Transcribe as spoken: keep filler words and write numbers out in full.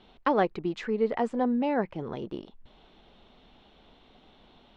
I like to be treated as an American lady.